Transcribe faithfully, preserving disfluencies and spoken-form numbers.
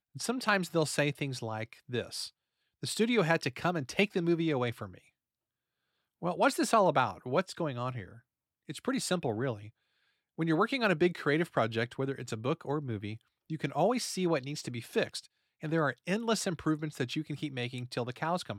Sometimes they'll say things like this: the studio had to come and take the movie away from me. Well, what's this all about? What's going on here? It's pretty simple, really. When you're working on a big creative project, whether it's a book or a movie, you can always see what needs to be fixed, and there are endless improvements that you can keep making till the cows come